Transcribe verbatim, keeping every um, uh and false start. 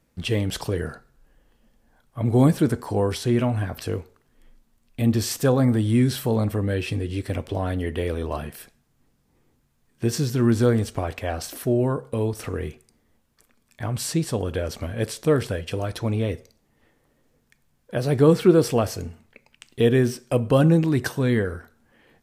James Clear. I'm going through the course so you don't have to, and distilling the useful information that you can apply in your daily life. This is the Resilience Podcast four oh three. I'm Cecil Ledesma. It's Thursday, July twenty-eighth. As I go through this lesson, it is abundantly clear